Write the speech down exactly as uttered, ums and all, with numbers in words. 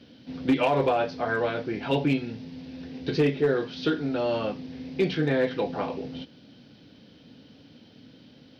the Autobots are ironically helping to take care of certain uh, international problems.